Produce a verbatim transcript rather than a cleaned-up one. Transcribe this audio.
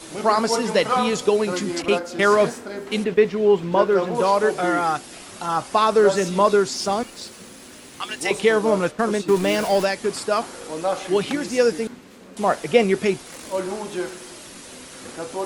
promises that he is going to take care of individuals, mothers and daughters, or uh, uh, fathers and mothers' sons. I'm going to take care of them. I'm going to turn them into a man, all that good stuff. Well, here's the other thing. Smart. Again, you're paid.